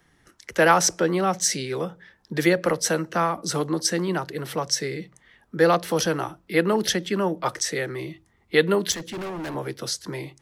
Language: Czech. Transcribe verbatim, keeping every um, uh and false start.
která splnila cíl dvě procenta zhodnocení nad inflaci, byla tvořena jednou třetinou akciemi, jednou třetinou nemovitostmi